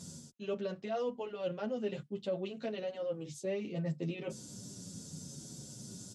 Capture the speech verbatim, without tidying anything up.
lo planteado por los hermanos del Escucha Winca en el año dos mil seis en este libro.